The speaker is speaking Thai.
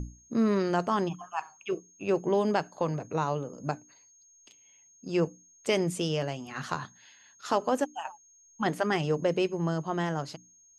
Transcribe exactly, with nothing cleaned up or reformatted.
อืม แล้วตอนเนี้ยแบบยุคยุครุ่นแบบคนแบบเราหรือแบบยุคเจนซีอะไรอย่างเงี้ยค่ะเขาก็จะแบบเหมือนสมัยยุคเบบี้บูมเมอร์พ่อแม่เราใช่ไหม